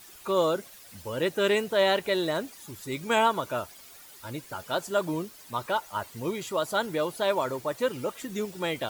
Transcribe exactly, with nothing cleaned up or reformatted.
कर बरे तरेन तयार केल्ल्यान सुसेग मेळ्ळा म्हाका, आनी ताकाच लागून म्हाका आत्मविश्वासान वेवसाय वाडोवपाचेर लक्ष दिवंक मेळटा.